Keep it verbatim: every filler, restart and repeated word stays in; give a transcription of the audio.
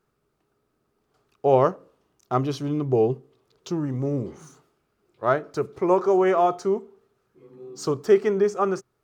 Or I'm just reading the bold, to remove, right? To pluck away R two. Remove. So taking this understanding